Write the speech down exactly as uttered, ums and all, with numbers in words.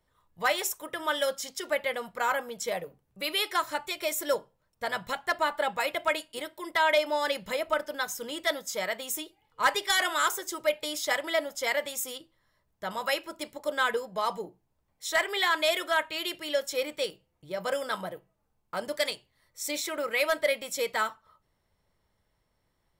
YS కుటుంబంలో చిచ్చు పెట్టడం ప్రారంభించాడు. వివేక హత్య కేసులో తన భర్త పాత్ర బయటపడి ఇరుక్కుంటాడేమో అని భయపడుతున్న సునీతను చేరదీసి, అధికారం ఆశ చూపెట్టి షర్మిలను చేరదీసి తమ వైపు తిప్పుకున్నాడు బాబు. షర్మిల నేరుగా టీడీపీలో చేరితే ఎవరూ నమ్మరు. అందుకనే శిష్యుడు రేవంత్ రెడ్డి చేత